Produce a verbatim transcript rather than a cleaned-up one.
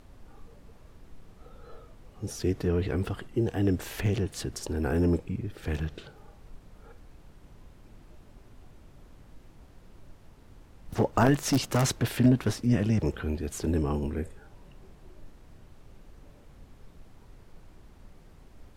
Und seht ihr euch einfach in einem Feld sitzen, in einem Feld, wo all sich das befindet, was ihr erleben könnt jetzt in dem Augenblick.